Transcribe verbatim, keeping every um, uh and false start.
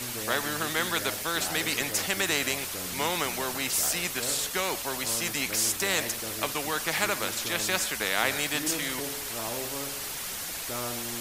right? We remember the first maybe intimidating moment where we see the scope, where we see the extent of the work ahead of us. Just yesterday, I needed to